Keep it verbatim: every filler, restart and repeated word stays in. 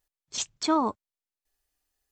貴重